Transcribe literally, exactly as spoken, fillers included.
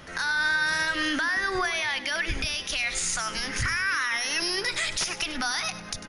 Um, by the way, I go to daycare sometimes. Chicken butt.